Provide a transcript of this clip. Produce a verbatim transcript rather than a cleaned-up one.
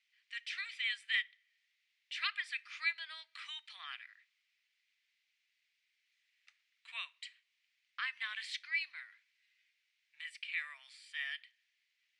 The truth is that Trump is a criminal coup plotter. Quote, "I'm not a screamer," Miz Carroll said.